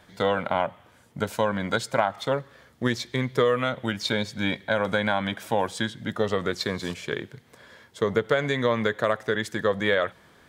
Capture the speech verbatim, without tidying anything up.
In turn are deforming the structure, which in turn will change the aerodynamic forces because of the change in shape. So depending on the characteristic of the air,